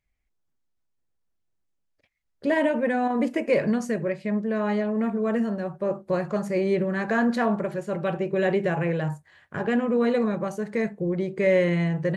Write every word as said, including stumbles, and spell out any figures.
Claro, pero viste que, no sé, por ejemplo, hay algunos lugares donde vos po- podés conseguir una cancha, un profesor particular y te arreglas. Acá en Uruguay lo que me pasó es que descubrí que tenés